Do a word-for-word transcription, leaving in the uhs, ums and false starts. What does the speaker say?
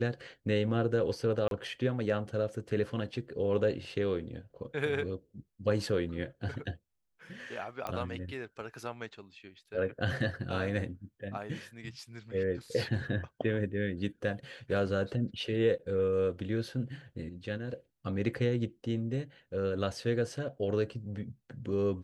Neymar da o sırada alkışlıyor ama yan tarafta telefon açık. Orada şey oynuyor. ko- Bahis oynuyor. Ya abi adam ek Aynen. gelir para kazanmaya çalışıyor işte. Aynen. Aynen cidden. Ailesini geçindirmeye Evet. çalışıyor. Değil mi, değil mi? Cidden. Ya zaten şeye e, biliyorsun, e, Caner Amerika'ya gittiğinde, e, Las Vegas'a, oradaki bü- bu